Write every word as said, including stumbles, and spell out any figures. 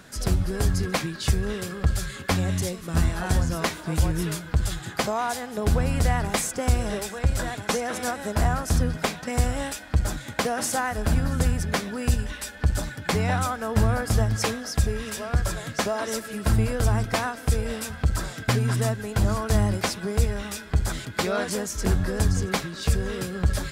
It's too good to be true. Can't take my eyes off of you. Caught in the way that I stare. There's nothing else to compare. The sight of you leaves me weak. There are no words left to speak. But if you feel like I feel, please let me know that it's real. You're just too good to be true.